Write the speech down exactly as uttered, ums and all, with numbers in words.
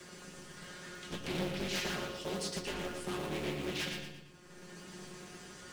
The English shout holds together following English.